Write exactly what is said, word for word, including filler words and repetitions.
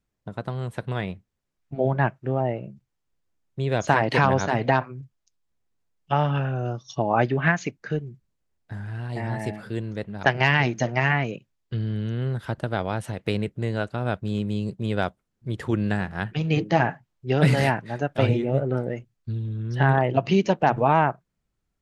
แล้วก็ต้องสักหน่อยมูหนักด้วยมีแบบทาร์สายเทาเก็ตไหมครับสายดำเออขออายุห้าสิบขึ้นอ่าอได้ยู่ห้าสิบขึ้นเป็นแบบจะง่ายจะง่ายอืมเขาจะแบบว่าสายเปย์นิดนึงแล้วก็แบบมีมีมีแบบมีทุนหนา ไม่นิดอ่ะเยอะเลยอ่ะน่าจะ เปย์เอ้ยเยอะเลยอืใช่แล้วมพี่จะแบบว่า